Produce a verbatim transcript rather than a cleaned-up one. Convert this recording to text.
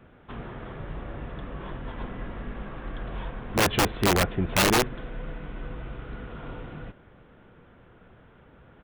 Let's just see what's inside it.